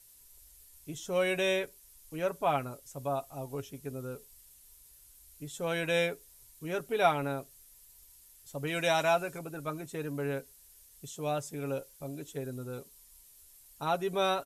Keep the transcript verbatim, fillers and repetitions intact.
ഈശോയുടെ ഉയർപ്പാണ് സഭ ആഘോഷിക്കുന്നത്. ഈശോയുടെ ഉയർപ്പിലാണ് സഭയുടെ ആരാധനക്രമത്തിൽ പങ്കുചേരുമ്പോൾ വിശ്വാസികൾ പങ്കുചേരുന്നത്. ആദിമ